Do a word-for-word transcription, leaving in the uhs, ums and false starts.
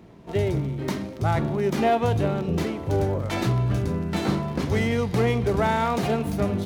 Day like we've never done before. We'll bring the rounds and some